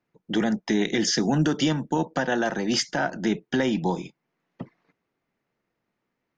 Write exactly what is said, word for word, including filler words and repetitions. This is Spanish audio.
durante el segundo tiempo para la revista The Playboy.